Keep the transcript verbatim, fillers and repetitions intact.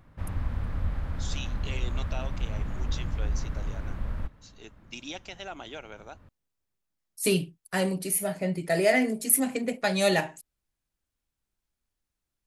Sí, he notado que hay mucha influencia italiana. Eh, diría que es de la mayor, ¿verdad? Sí, hay muchísima gente italiana y muchísima gente española.